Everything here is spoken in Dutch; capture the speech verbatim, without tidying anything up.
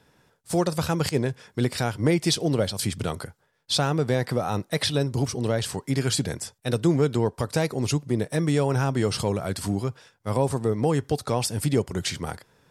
Voordat we gaan beginnen wil ik graag Metis Onderwijsadvies bedanken. Samen werken we aan excellent beroepsonderwijs voor iedere student. En dat doen we door praktijkonderzoek binnen M B O en H B O-scholen uit te voeren, waarover we mooie podcast- en videoproducties maken.